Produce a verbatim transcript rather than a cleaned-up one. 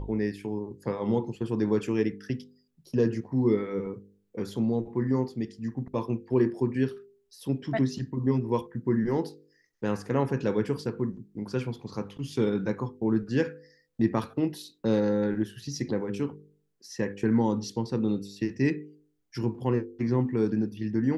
on est sur, enfin, à moins qu'on soit sur des voitures électriques qui, là, du coup, euh, sont moins polluantes, mais qui, du coup, par contre, pour les produire, sont tout ouais. aussi polluantes, voire plus polluantes, ben, dans ce cas-là, en fait, la voiture, ça pollue. Donc ça, je pense qu'on sera tous euh, d'accord pour le dire. Mais par contre, euh, le souci, c'est que la voiture, c'est actuellement indispensable dans notre société. Je reprends l'exemple de notre ville de Lyon.